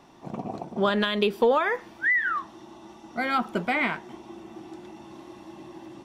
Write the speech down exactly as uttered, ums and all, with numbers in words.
one ninety-four? Right off the bat.